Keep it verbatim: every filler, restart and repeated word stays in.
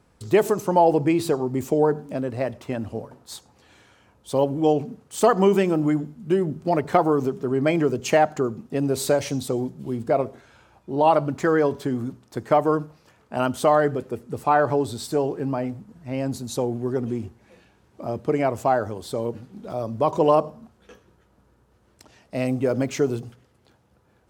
different from all the beasts that were before it, and it had ten horns. So we'll start moving, and we do want to cover the, the remainder of the chapter in this session, so we've got a lot of material to, to cover. And I'm sorry, but the, the fire hose is still in my hands, and so we're going to be uh, putting out a fire hose. So um, buckle up and uh, make sure the